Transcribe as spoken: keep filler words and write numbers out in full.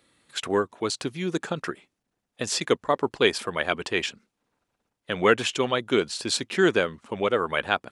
Next work was to view the country and seek a proper place for my habitation, and where to store my goods to secure them from whatever might happen.